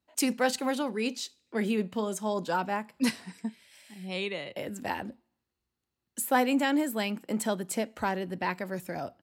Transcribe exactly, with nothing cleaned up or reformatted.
toothbrush commercial, Reach, where he would pull his whole jaw back. I hate it. It's bad. Sliding down his length until the tip prodded the back of her throat.